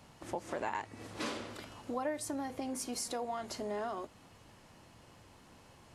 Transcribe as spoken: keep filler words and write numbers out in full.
grateful for that. What are some of the things you still want to know?